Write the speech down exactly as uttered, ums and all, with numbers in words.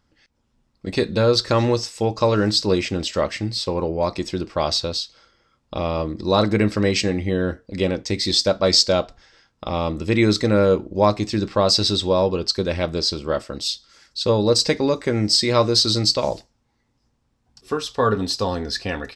The kit does come with full color installation instructions, so it'll walk you through the process. Um, a lot of good information in here. Again, it takes you step by step. Um, the video is going to walk you through the process as well, but it's good to have this as reference. So let's take a look and see how this is installed. First part of installing this camera